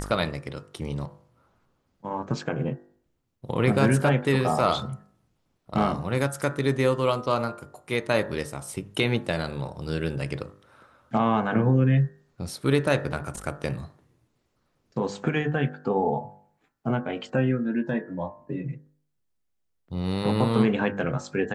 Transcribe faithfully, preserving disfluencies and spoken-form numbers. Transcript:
つかないんだけど、君の。ああ、確かにね。俺まあ、が使って塗るタイプとるさ、かあるしね。うあー、ん。俺が使ってるデオドラントはなんか固形タイプでさ、石鹸みたいなのを塗るんだけど、ああ、なるほどね。スプレータイプなんか使ってんの？そう、スプレータイプと、あなんか液体を塗るタイプもあって、うーん。パッと目に入ったのがスプレー